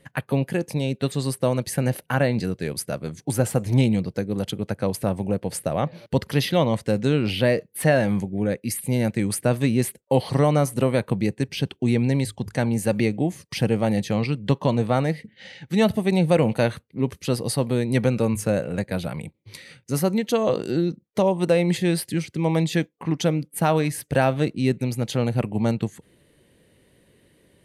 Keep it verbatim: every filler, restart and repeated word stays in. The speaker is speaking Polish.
a konkretniej to, co zostało napisane w arendzie do tej ustawy, w uzasadnieniu do tego, dlaczego taka ustawa w ogóle powstała. Podkreślono wtedy, że celem w ogóle istnienia tej ustawy jest ochrona zdrowia kobiety przed ujemnymi skutkami zabiegów przerywania ciąży dokonywanych w nieodpowiednich warunkach lub przez osoby nie będące lekarzami. Zasadniczo to, wydaje mi się, jest już w tym momencie kluczem całej sprawy i jednym z naczelnych argumentów